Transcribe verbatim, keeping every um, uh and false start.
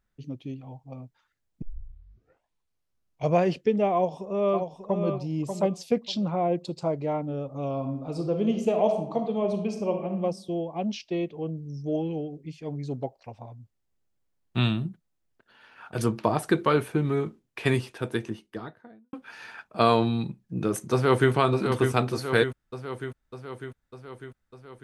ich natürlich auch. Äh, aber ich bin da auch, äh, auch Comedy, äh, Science Fiction halt total gerne. Ähm, also da bin ich sehr offen. Kommt immer so ein bisschen drauf an, was so ansteht und wo ich irgendwie so Bock drauf habe. Mhm. Also Basketballfilme kenne ich tatsächlich gar keine. Ähm, das das wäre auf jeden Fall ein interessantes Feld. Das wäre auf jeden Fall, das wäre auf jeden Fall, das wäre auf jeden Fall, das wäre auf jeden Fall.